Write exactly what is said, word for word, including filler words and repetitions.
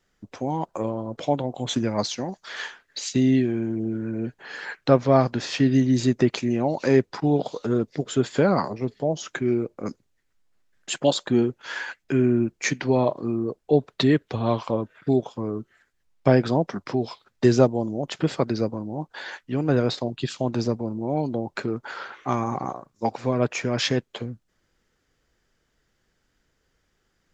point à prendre en considération, c'est euh, d'avoir de fidéliser tes clients. Et pour, euh, pour ce faire, je pense que, euh, je pense que euh, tu dois euh, opter par, euh, pour, euh, par exemple, pour des abonnements. Tu peux faire des abonnements. Il y en a des restaurants qui font des abonnements. Donc, euh, à- donc voilà, tu achètes.